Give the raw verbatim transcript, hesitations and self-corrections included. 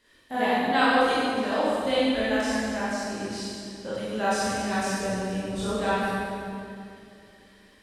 Eh, nou, wat ik zelf denk per laatste generatie is dat ik de laatste generatie ben die nog zodanig